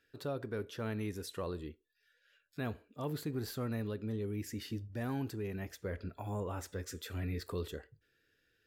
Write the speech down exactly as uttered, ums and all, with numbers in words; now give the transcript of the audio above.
We'll talk about Chinese astrology. Now, obviously with a surname like Migliorisi, she's bound to be an expert in all aspects of Chinese culture.